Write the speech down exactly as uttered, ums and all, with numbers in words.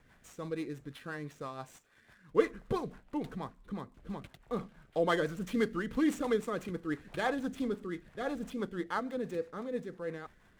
Somebody is betraying Sauce. Wait, boom, boom, come on, come on, come on. Uh, oh my God, it's a team of three. Please tell me it's not a team of three. That is a team of three. That is a team of three. I'm gonna dip. I'm gonna dip right now.